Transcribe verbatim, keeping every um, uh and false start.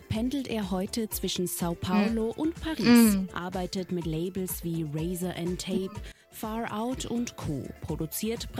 pendelt er heute zwischen Sao Paulo mhm. und Paris, mhm. arbeitet mit Labels wie Razor and Tape, Far Out und Co., produziert